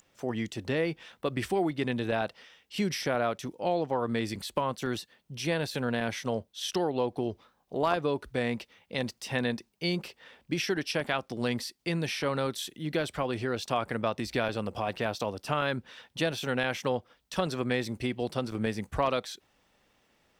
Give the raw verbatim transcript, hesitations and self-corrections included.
for you today. But before we get into that, huge shout out to all of our amazing sponsors, Janus International, Store Local, Live Oak Bank, and Tenant Incorporated. Be sure to check out the links in the show notes. You guys probably hear us talking about these guys on the podcast all the time. Janus International, tons of amazing people, tons of amazing products.